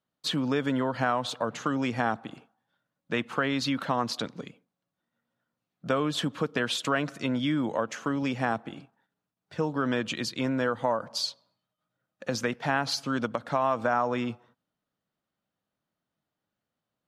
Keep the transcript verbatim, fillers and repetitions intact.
who live in your house are truly happy. They praise you constantly. Those who put their strength in you are truly happy. Pilgrimage is in their hearts. As they pass through the Baca Valley,